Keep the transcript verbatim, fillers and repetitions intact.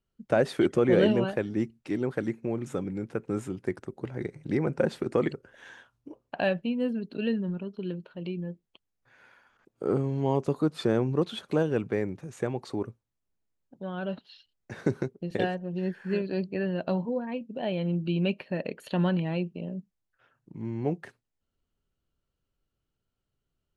انت عايش في ايطاليا، ايه والله اللي هو مخليك ايه اللي مخليك ملزم ان انت تنزل تيك توك كل حاجه؟ ليه؟ ما انت عايش في ايطاليا. آه، في ناس بتقول ان مراته اللي بتخليه ينزل. أه، ما اعتقدش، يعني مراته شكلها غلبان، تحسيها مكسوره. ما اعرفش. مش عارفه، في ناس كتير بتقول كده، او هو عادي بقى يعني بيميك اكسترا ماني عادي يعني. ممكن.